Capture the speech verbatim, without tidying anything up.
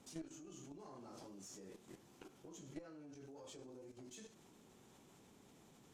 diyorsunuz, bunu anlatmanız gerekiyor. Onun için bir an önce bu aşamaları geçip